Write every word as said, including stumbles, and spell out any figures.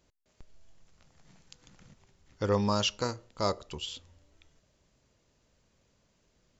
ромашка кактус